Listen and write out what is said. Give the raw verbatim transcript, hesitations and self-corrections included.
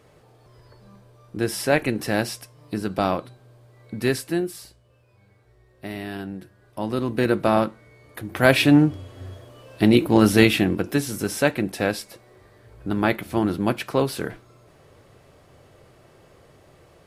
The second test is about distance and a little bit about compression and equalization, but this is the second test and the microphone is much closer.